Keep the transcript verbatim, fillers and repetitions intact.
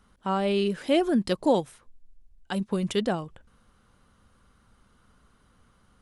I haven't a cough, I pointed out.